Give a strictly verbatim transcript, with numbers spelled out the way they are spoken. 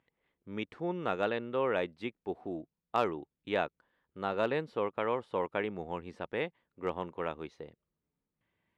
মিথুন নাগালেণ্ডৰ ৰাজ্যিক পশু আৰু ইয়াক নাগালেণ্ড চৰকাৰৰ চৰকাৰী মোহৰ হিচাপে গ্ৰহণ কৰা হৈছে।